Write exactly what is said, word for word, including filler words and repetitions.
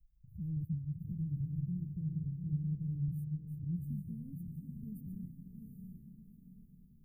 I was not hitting my revenue goal or those YouTube goals is that